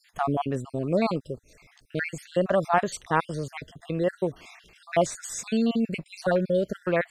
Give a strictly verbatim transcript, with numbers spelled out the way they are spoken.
citar nomes no momento, mas lembra vários casos, né, que primeiro é sim, depois vai uma outra mulher